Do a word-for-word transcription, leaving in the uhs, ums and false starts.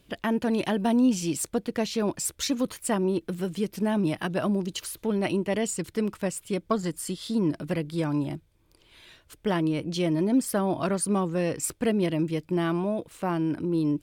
Anthony Albanese spotyka się z przywódcami w Wietnamie, aby omówić wspólne interesy, w tym kwestie pozycji Chin w regionie. W planie dziennym są rozmowy z premierem Wietnamu Pham Minh